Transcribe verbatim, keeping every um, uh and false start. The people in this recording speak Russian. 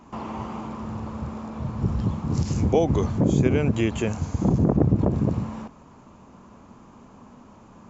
бог серенгети